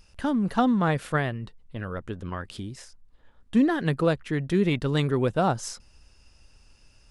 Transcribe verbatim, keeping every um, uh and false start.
"Come, come, my friend," interrupted the Marquise. "Do not neglect your duty to linger with us."